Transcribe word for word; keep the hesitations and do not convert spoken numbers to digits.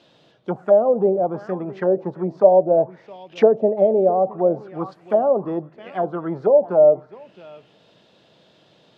The founding of Ascending Church, as we saw, the church in Antioch was, was founded as a result of